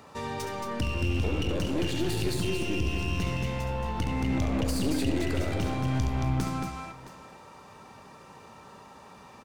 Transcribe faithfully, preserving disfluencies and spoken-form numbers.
Он по внешности сущный, а по сути никак.